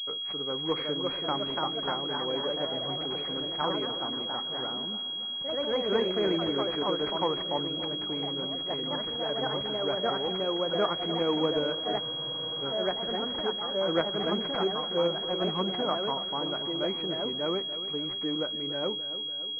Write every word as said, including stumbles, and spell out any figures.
sort of a Russian family background in a way that Evan Hunter was from an Italian family background. So they clearly knew each other. There's correspondence between them in Evan Hunter's record. I don't actually know whether a representative, a representative of Evan Hunter, I can't find that information. If you know it, please do let me know.